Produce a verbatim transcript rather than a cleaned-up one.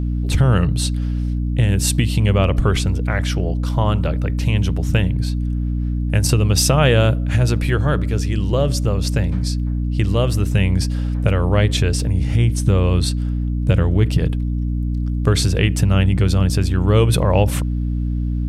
terms and speaking about a person's actual conduct, like tangible things. And so the Messiah has a pure heart because he loves those things. He loves the things that are righteous and he hates those that are wicked. Verses eight to nine, he goes on, he says, your robes are all